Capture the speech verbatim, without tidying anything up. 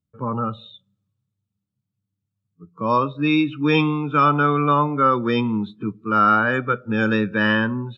upon us. Because these wings are no longer wings to fly, but merely vans